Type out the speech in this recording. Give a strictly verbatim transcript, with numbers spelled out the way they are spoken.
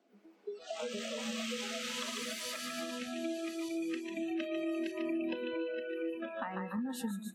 Einen wunderschönen